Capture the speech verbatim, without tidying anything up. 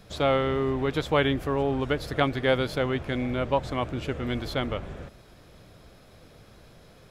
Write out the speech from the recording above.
So we're just waiting for all the bits to come together so we can uh, box them up and ship them in December.